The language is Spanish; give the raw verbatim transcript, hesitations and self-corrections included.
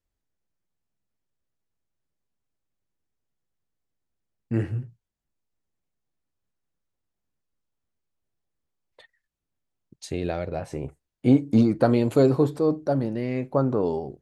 Ujú. Sí, la verdad, sí. Y, y también fue justo también eh, cuando